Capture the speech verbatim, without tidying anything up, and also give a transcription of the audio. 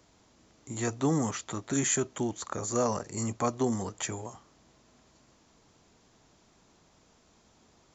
я думаю что ты еще тут сказала и не подумала чего